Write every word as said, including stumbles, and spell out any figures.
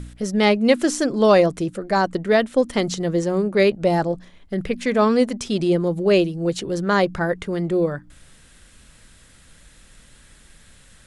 His magnificent loyalty forgot the dreadful tension of his own great battle and pictured only the tedium of waiting which it was my part to endure.